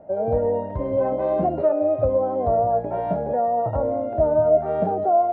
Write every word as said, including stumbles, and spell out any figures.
โอ้เคียงมันทำตัวงอกรออำพราง